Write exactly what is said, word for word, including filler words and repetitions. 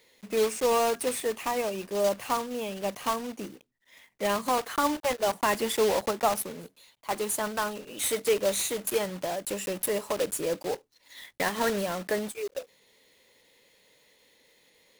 比如说就是它有一个汤面，一个汤底，然后汤面的话就是我会告诉你，它就相当于是这个事件的就是最后的结果，然后你要根据